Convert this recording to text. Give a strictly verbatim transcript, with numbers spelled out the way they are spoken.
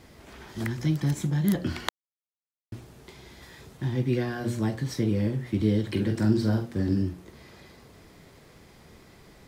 And I think that's about it. I hope you guys liked this video. If you did, give it a thumbs up, and